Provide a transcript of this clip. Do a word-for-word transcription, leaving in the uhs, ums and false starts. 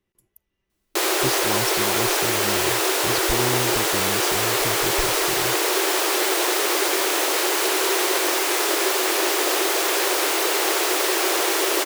This lasted less than a year, as bullying began some Temple Festival.